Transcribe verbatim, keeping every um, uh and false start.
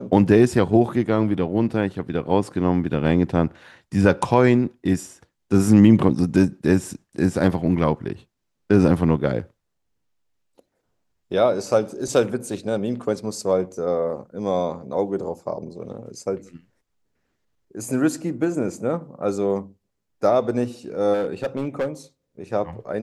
Und der ist ja hochgegangen, wieder runter. Ich habe wieder rausgenommen, wieder reingetan. Dieser Coin ist, das ist ein Meme-Coin, so, der, der ist, der ist einfach unglaublich. Das ist einfach nur geil. Ja, ist halt, ist halt witzig, ne? Meme-Coins musst du halt äh, immer ein Auge drauf haben. So, ne? Ist halt, ist ein risky Business, ne? Also da bin ich, äh, ich habe Meme-Coins. Ich habe ein